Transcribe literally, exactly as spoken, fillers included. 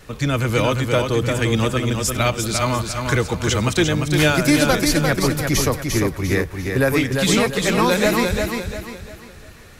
Την αβεβαιότητα, το τι θα γινόταν με τις τράπεζες άμα χρεοκοπούσαμε. Αυτό είναι μια. Γιατί δεν πατήσατε μια πολιτική σοκ, κύριε Υπουργέ? Δηλαδή,